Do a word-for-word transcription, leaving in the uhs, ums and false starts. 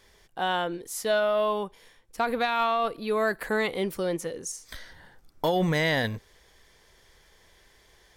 Um, so talk about your current influences. Oh man.